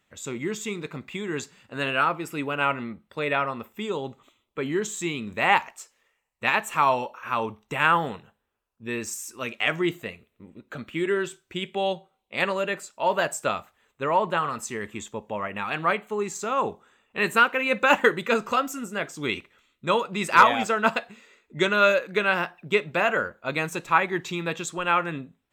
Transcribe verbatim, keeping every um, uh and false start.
So you're seeing the computers, and then it obviously went out and played out on the field, but you're seeing that. That's how how down this, like everything, computers, people, analytics, all that stuff, they're all down on Syracuse football right now, and rightfully so. And it's not going to get better because Clemson's next week. No, these Owlies yeah. are not gonna gonna get better against a Tiger team that just went out and